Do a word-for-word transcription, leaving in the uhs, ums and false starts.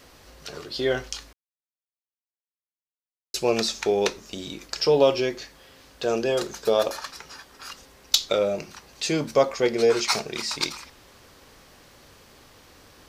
over here. This one's for the control logic. Down there we've got um, two buck regulators. You can't really see